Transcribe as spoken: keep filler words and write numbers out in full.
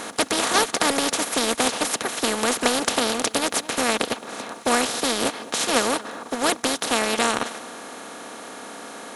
It behoved only to see that his perfume was maintained in its purity, or he, too, would be carried off.